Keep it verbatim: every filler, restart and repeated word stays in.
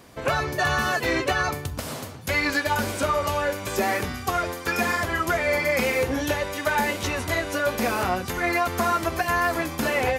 Ram-da-dee-dum. These are not so Lord, send forth the latter rain. Let your righteousness, O God, spring up on the barren plain.